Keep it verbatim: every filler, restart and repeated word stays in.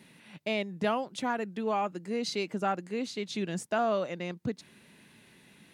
And don't try to do all the good shit, because all the good shit you done stole and then put